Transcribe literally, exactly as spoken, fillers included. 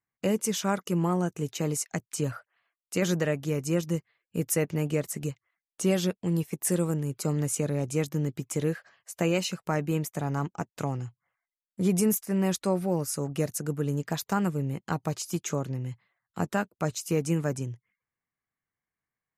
Эти шарки мало отличались от тех. Те же дорогие одежды и цепь на герцоге, те же унифицированные темно-серые одежды на пятерых, стоящих по обеим сторонам от трона. Единственное, что волосы у герцога были не каштановыми, а почти черными, а так почти один в один.